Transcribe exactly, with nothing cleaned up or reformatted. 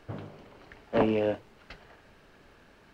They uh,